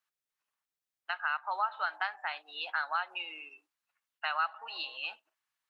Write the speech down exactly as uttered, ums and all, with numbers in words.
นะคะเพราะว่าส่วนด้านซ้ายนี้อ่านว่า女แปลว่าผู้หญิง